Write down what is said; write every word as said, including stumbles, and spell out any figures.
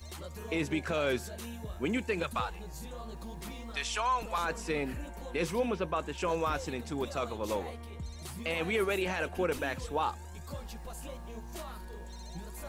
is because when you think about it, Deshaun Watson, there's rumors about Deshaun Watson and Tua Tagovailoa, and we already had a quarterback swap.